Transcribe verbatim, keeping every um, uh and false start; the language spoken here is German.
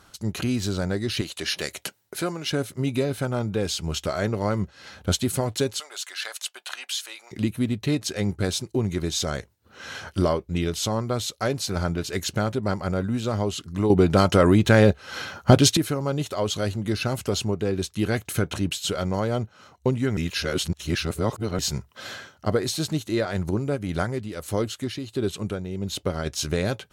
Krise seiner Geschichte steckt. Firmenchef Miguel Fernandez musste einräumen, dass die Fortsetzung des Geschäftsbetriebs wegen Liquiditätsengpässen ungewiss sei. Laut Neil Saunders, Einzelhandelsexperte beim Analysehaus Global Data Retail, hat es die Firma nicht ausreichend geschafft, das Modell des Direktvertriebs zu erneuern und jüngere wissen. Aber ist es nicht eher ein Wunder, wie lange die Erfolgsgeschichte des Unternehmens bereits währt